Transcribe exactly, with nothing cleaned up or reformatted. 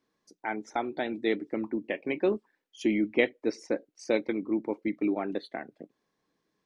and sometimes they become too technical. So you get this certain group of people who understand things.